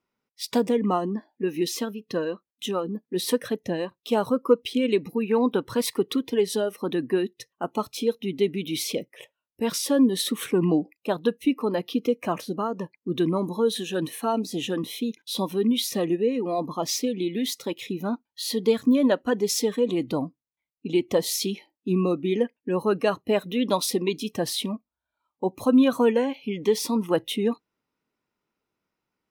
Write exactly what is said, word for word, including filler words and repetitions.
stadelmann le vieux serviteur, john le secrétaire, qui a recopié les brouillons de presque toutes les œuvres de Goethe à partir du début du siècle. Personne ne souffle mot, car depuis qu'on a quitté Carlsbad, où de nombreuses jeunes femmes et jeunes filles sont venues saluer ou embrasser l'illustre écrivain, ce dernier n'a pas desserré les dents. Il est assis, immobile, le regard perdu dans ses méditations. Au premier relais, il descend de voiture.